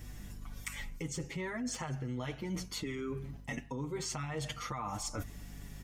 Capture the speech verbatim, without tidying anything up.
Its appearance has been likened to an oversized cross of